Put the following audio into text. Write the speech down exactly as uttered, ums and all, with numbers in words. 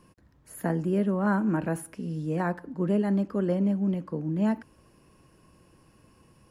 Zaldieroa marrazkigileak gure laneko lehen eguneko uneak